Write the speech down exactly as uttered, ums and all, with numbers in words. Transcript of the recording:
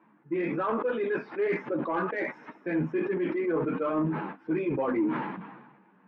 The example illustrates the context sensitivity of the term "free body".